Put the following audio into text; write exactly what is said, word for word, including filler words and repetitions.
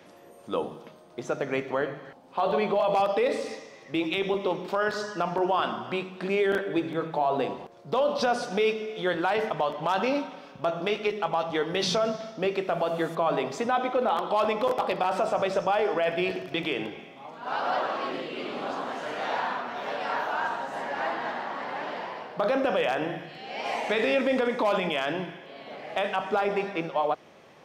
flow. Is that a great word? How do we go about this? Being able to first, number one, be clear with your calling. Don't just make your life about money, but make it about your mission, make it about your calling. Sinabi ko na, ang calling ko, pakibasa, sabay-sabay, ready, begin. Maganda ba yan? Yes. Pwede nyo rin gawing calling yan? Yes. And apply it in our